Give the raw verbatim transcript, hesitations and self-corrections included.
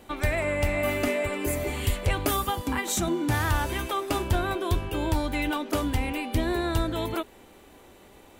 Eu tô apaixonada, eu tô contando tudo e não tô nem ligando pro...